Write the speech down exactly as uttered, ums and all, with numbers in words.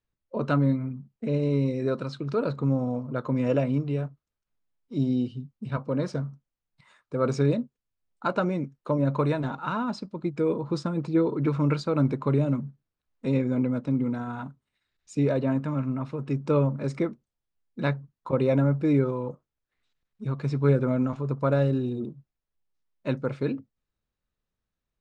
o también eh, de otras culturas, como la comida de la India y, y japonesa. ¿Te parece bien? Ah, también comida coreana. Ah, hace poquito, justamente yo, yo fui a un restaurante coreano eh, donde me atendió una... Sí, allá me tomaron una fotito. Es que la coreana me pidió, dijo que si podía tomar una foto para el, el perfil.